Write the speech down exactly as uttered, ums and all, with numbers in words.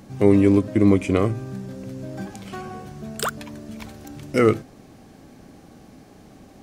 on yıllık bir makina. Evet.